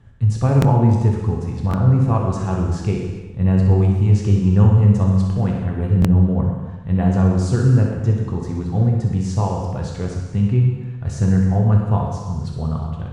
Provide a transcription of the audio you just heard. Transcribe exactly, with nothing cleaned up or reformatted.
In spite of all these difficulties, my only thought was how to escape, and as Boethius gave me no hint on this point, I read him no more, and as I was certain that the difficulty was only to be solved by stress of thinking, I centered all my thoughts on this one object.